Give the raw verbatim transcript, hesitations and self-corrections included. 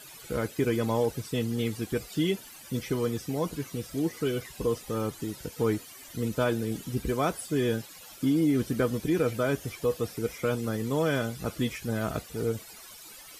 Акира Ямаока семь дней в заперти, ничего не смотришь, не слушаешь, просто ты такой ментальной депривации, и у тебя внутри рождается что-то совершенно иное, отличное от